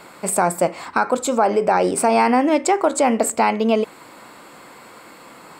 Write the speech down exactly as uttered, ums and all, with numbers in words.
എഹ്സാസ് ആ കുറച്ച് വലുതായി. സയാന എന്ന് വെച്ചാൽ കുറച്ച് അണ്ടർസ്റ്റാൻഡിങ് അല്ലേ